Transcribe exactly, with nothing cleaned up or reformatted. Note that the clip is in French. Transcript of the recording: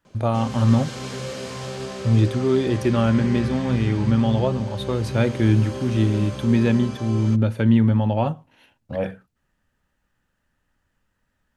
Pas un an. Donc j'ai toujours été dans la même maison et au même endroit. Donc en soi, c'est vrai que du coup, j'ai tous mes amis, toute ma famille au même endroit. Ouais.